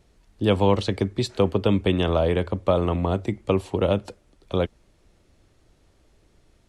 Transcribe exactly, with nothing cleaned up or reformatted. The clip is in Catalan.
Llavors aquest pistó pot empènyer l'aire cap al pneumàtic pel forat a la